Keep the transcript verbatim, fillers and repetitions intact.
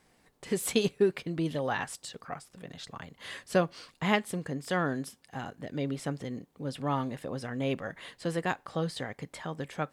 to see who can be the last to cross the finish line. So I had some concerns uh, that maybe something was wrong if it was our neighbor. So as I got closer, I could tell the truck